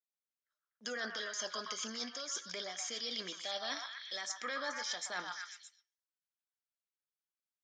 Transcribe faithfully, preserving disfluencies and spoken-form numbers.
Durante los acontecimientos de la serie limitada, las pruebas de Shazam.